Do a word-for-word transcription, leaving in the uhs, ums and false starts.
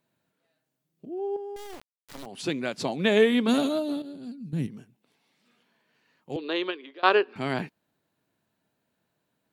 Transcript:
Ooh, come on, sing that song. Naaman, Naaman. Oh, Naaman, you got it? All right.